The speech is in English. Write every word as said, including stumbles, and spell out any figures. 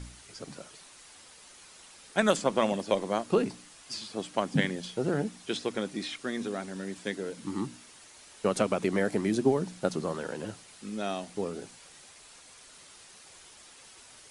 sometimes. I know something I want to talk about. Please. This is so spontaneous. That's all right. Just looking at these screens around here made me think of it. Mm-hmm. You want to talk about the American Music Awards? That's what's on there right now. No. What was it?